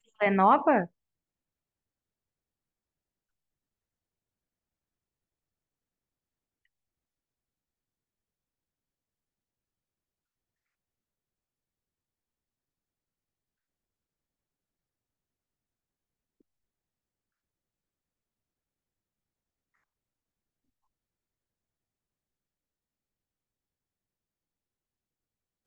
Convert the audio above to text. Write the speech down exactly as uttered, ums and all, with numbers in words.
Ela é nova?